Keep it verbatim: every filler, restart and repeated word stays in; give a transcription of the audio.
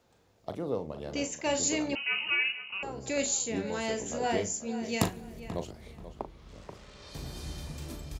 А кем зовут mañana? Ты скажи мне, теща, моя злая свинья.